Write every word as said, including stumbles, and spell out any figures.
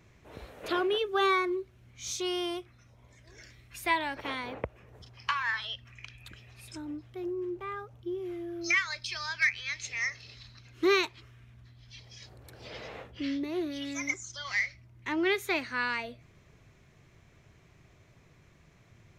Tell me when she said okay. Alright. Something about you. Yeah, like she'll ever answer. Man. She's in the store. I'm gonna say hi.